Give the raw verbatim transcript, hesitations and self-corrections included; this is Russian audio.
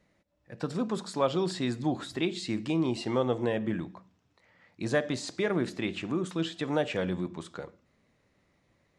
Этот выпуск сложился из двух встреч с Евгенией Семеновной Абелюк. И запись с первой встречи вы услышите в начале выпуска.